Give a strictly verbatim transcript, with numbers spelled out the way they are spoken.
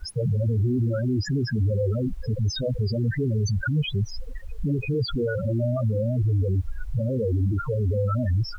said that a read or any citizen had a right to consult his own feelings and conscience in a case where a law or laws had been violated before their eyes.